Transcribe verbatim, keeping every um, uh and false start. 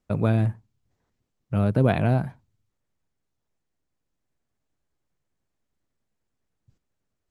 Đoạn ba. Rồi tới bạn đó.